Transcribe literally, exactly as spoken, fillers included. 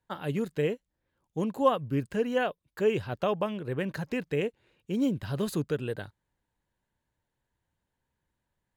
ᱟᱭᱩᱨᱛᱮ ᱩᱱᱠᱩᱣᱟᱜ ᱵᱤᱨᱛᱷᱟᱹ ᱨᱮᱭᱟᱜ ᱠᱟᱹᱭ ᱦᱟᱛᱟᱣ ᱵᱟᱝ ᱨᱮᱵᱮᱱ ᱠᱷᱟᱹᱛᱤᱨᱛᱮ ᱤᱧᱤᱧ ᱫᱷᱟᱫᱚᱥ ᱩᱛᱟᱹᱨ ᱞᱮᱱᱟ ᱾